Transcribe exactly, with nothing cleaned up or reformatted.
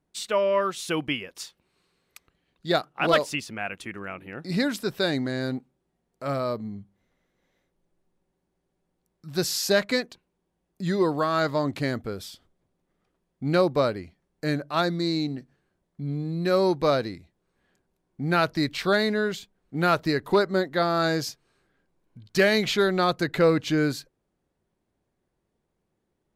star, so be it. Yeah. I'd well, like to see some attitude around here. Here's the thing, man. Um, the second you arrive on campus, nobody, and I mean nobody, not the trainers, not the equipment guys, dang sure not the coaches,